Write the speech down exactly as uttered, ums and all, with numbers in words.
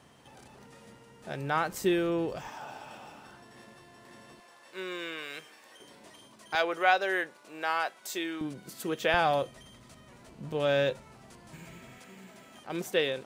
Uh, not to... mm, I would rather not to switch out, but I'm staying.